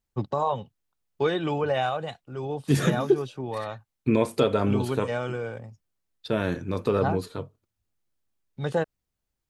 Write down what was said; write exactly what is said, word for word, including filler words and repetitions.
ถูกต้องเฮ้ยรู้แล้วเนี่ยรู้แล้วชัวชัวร์นอสตราดาๆรู้มุสครับแล้วเลยใช่นอสตราดาฮะมุสครับไม่ใช่